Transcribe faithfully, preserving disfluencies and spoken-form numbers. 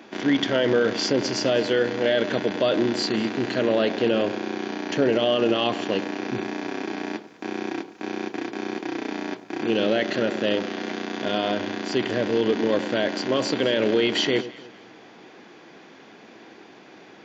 three-timer synthesizer, and I had a couple buttons so you can kind of like, you know, turn it on and off, like, you know, that kind of thing, uh, so you can have a little bit more effects. I'm also going to add a wave shape